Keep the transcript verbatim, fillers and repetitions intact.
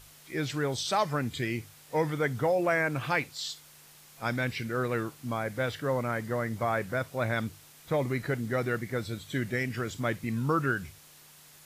Israel's sovereignty over the Golan Heights. I mentioned earlier my best girl and I going by Bethlehem, told we couldn't go there because it's too dangerous, might be murdered.